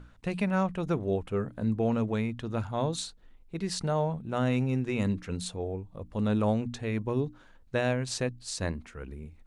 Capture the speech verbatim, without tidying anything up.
Taken out of the water and borne away to the house, it is now lying in the entrance hall upon a long table there set centrally.